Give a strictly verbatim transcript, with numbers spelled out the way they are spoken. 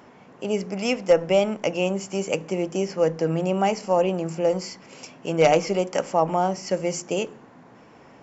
IT is believed the ban against these activities were to minimise foreign influence in the isolated former Soviet state